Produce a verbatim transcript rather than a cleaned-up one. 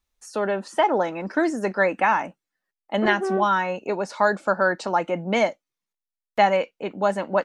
sort of settling, and Cruz is a great guy. And that's mm-hmm. why it was hard for her to like admit that it, it wasn't what